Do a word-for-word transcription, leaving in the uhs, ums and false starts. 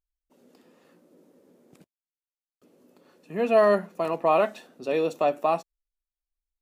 So here's our final product, Xylulose five phosphate.